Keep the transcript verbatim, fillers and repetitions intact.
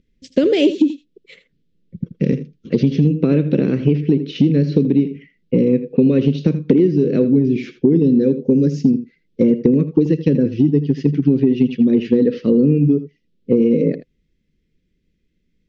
Também. É, a gente não para para refletir, né, sobre é, como a gente está preso a algumas escolhas, né, ou como, assim, é, tem uma coisa que é da vida que eu sempre vou ver gente mais velha falando, é,